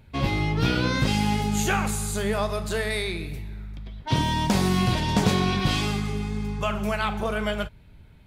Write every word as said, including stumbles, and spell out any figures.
Just the other day, but when I put him in the